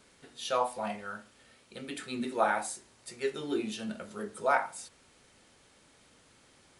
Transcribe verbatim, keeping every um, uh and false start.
shelf liner in between the glass to give the illusion of ribbed glass.